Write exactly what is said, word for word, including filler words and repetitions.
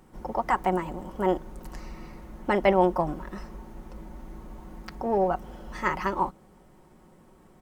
กูก็กลับไปใหม่มันมันเป็นวงกลมอะกูแบบหาทางออก